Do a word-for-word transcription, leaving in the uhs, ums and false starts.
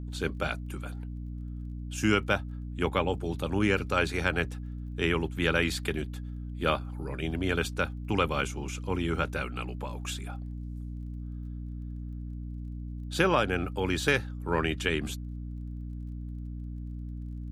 sen päättyvän. Syöpä, joka lopulta nujertaisi hänet, ei ollut vielä iskenyt, ja Ronin mielestä tulevaisuus oli yhä täynnä lupauksia. Sellainen oli se Ronnie James.